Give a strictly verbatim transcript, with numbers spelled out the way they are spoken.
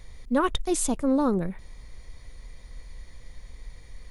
Not a second longer.